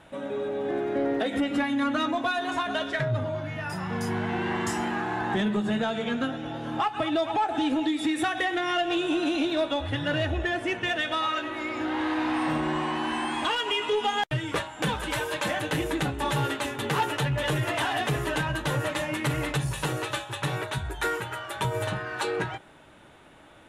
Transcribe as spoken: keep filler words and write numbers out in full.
ਇੱਥੇ ਚਾਈਨਾ ਦਾ ਮੋਬਾਈਲ ਸਾਡਾ ਚੈੱਕ ਹੋ ਗਿਆ। ਫਿਰ ਗੁੱਸੇ ਜਾ ਕੇ ਕਹਿੰਦਾ ਆ ਪਹਿਲੋਂ ਪੜਦੀ ਹੁੰਦੀ ਸੀ ਸਾਡੇ ਨਾਲ ਨੀ, ਉਦੋਂ ਖਿਲਰੇ ਹੁੰਦੇ ਸੀ ਤੇਰੇ ਵਾਲ ਨੀ। ਆ ਨੀ ਤੂੰ ਵਾਲੀ ਨੋਟੀਆਂ ਤੇ ਖੇਡਦੀ ਸੀ ਲੱਪਾਂ ਵਾਲੀ, ਅੱਜ ਟੱਕੇ ਤੇ ਆਏ ਕਿਸ ਰਾਤ ਭੁੱਲ ਗਈ।